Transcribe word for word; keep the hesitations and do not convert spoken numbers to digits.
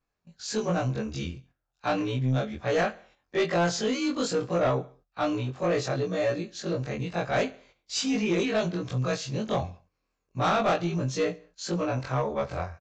सोमोनांदों दि आंनि बिमा-बिफाया बे गासै बोसोरफोराव आंनि फरायसालिमायारि सोलोंथायनि थाखाय सिरियै रां दोनथुमगासिनो दं। माबादि मोनसे सोमोनांथाव बाथ्रा!